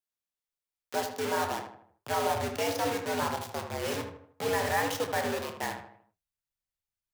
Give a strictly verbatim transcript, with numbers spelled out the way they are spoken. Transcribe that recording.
L'estimava, però la riquesa li donava sobre ell una gran superioritat.